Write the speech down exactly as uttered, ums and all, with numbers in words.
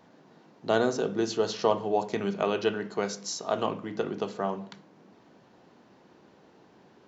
diners at Bliss Restaurant who walk in with allergen requests are not greeted with a frown